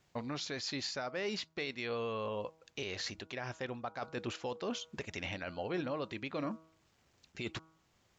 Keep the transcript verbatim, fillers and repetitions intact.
O no sé si sabéis, pero eh, si tú quieres hacer un backup de tus fotos, de que tienes en el móvil, ¿no? Lo típico, ¿no? Si tú